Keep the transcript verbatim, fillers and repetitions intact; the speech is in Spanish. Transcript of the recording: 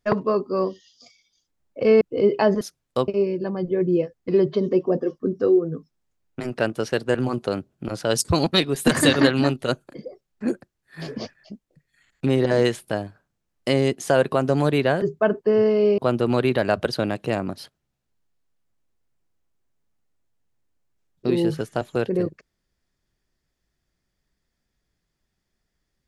un poco, eh, eh, hace Oh, eh, la mayoría, el ochenta y cuatro punto uno. me encanta ser del montón. No sabes cómo me gusta ser del montón. Mira esta. Eh, saber cuándo morirá, Es parte de, cuándo morirá la persona que amas. Uy, esa uf, está creo fuerte. que